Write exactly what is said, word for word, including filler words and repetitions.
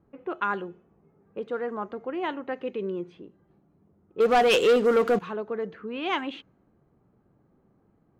একটু আলু এঁচড়ের মতো করেই আলুটা কেটে নিয়েছি। এবারে এইগুলোকে ভালো করে ধুয়ে আমি